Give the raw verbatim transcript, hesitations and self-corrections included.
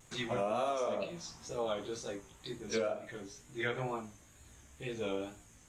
Oh. So I just like did this yeah. one because the other one is a